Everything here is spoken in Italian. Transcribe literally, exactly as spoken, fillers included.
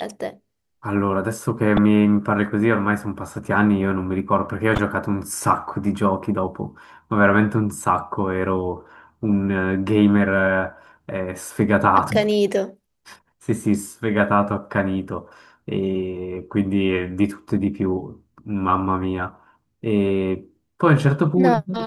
a te. Allora, adesso che mi, mi parli così, ormai sono passati anni, io non mi ricordo perché io ho giocato un sacco di giochi dopo, ma veramente un sacco, ero un eh, gamer eh, eh, sfegatato. Accanito. Sì, sì, sfegatato, accanito, e quindi di tutto e di più, mamma mia. E poi a un certo punto, No.